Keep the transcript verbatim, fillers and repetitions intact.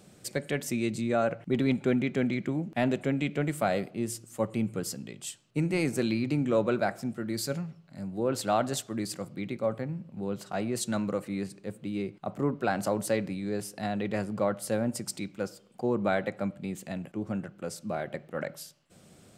Expected C A G R between twenty twenty-two and the twenty twenty-five is fourteen percent. India is the leading global vaccine producer and world's largest producer of B T cotton, world's highest number of U S F D A approved plants outside the U S, and it has got seven hundred sixty plus core biotech companies and two hundred plus biotech products.